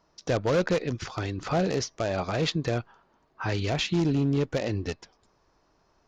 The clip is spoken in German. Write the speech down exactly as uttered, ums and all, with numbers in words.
Der Wolke im freien Fall ist bei Erreichen der Hayashi-Linie beendet.